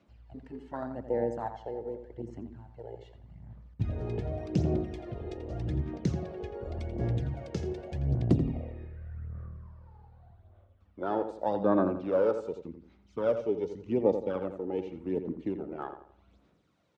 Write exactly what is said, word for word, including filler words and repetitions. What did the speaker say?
and confirm that there is actually a reproducing population there. Now it's all done on a G I S system, so actually just give us that information via computer now.